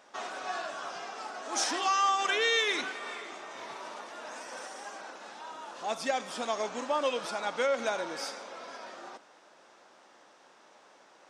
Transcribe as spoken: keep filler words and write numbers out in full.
Uşuari! Hacı Erdüşen ağa, qurban olub sənə böyüklərimiz.